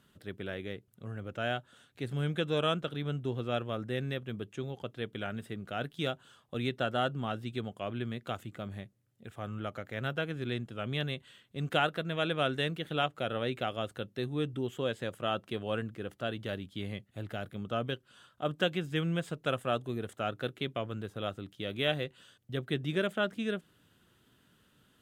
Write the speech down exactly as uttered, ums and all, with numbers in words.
कतरे पिलाए गए। उन्होंने बताया कि इस मुहिम के दौरान तकरीबन दो हज़ार वालिदैन ने अपने बच्चों को कतरे पिलाने से इनकार किया और ये तादाद माजी के मुकाबले में काफ़ी कम है। इरफानुल्लाह का कहना था कि ज़िले इंतज़ामिया ने इनकार करने वाले वालिदैन के खिलाफ कार्रवाई का आगाज़ करते हुए दो सौ ऐसे अफराद के वारंट गिरफ्तारी जारी किए हैं। एहलकार के मुताबिक अब तक इस ज़िम्न में सत्तर अफराद को गिरफ्तार करके पाबंद सलासल किया गया है, जबकि दीगर अफराद की गिरफ्तारी